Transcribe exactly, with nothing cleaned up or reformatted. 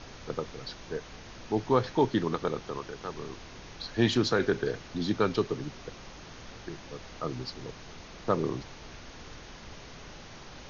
方だったらしくて、僕は飛行機の中だったので、多分、編集されてて、にじかんちょっとで見てたっていうのがあるんですけど、多分、